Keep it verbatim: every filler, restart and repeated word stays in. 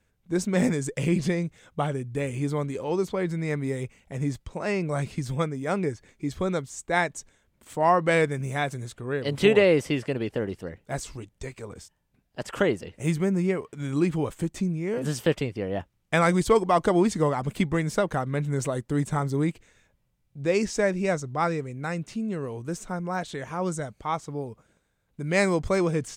This man is aging by the day. He's one of the oldest players in the N B A, and he's playing like he's one of the youngest. He's putting up stats far better than he has in his career. In before. two days, he's going to be thirty-three. That's ridiculous. That's crazy. And he's been in the, year, the league for, what, fifteen years? This is his fifteenth year, yeah. And like we spoke about a couple weeks ago, I'm going to keep bringing this up because I mentioned this like three times a week. They said he has the body of a nineteen-year-old this time last year. How is that possible? The man will play with his